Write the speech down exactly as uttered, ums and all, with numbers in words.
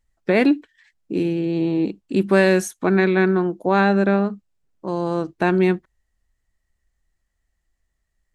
papel y, y puedes ponerlo en un cuadro o también